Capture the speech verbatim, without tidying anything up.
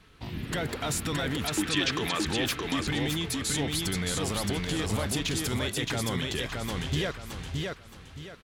Как остановить, остановить утечку мозгов, утечку мозгов и применить, и применить собственные разработки в отечественной экономике. экономике. Я, я, я...